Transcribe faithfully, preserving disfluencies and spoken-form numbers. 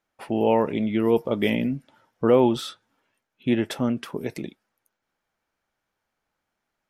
Of war in Europe again rose, he returned to Italy.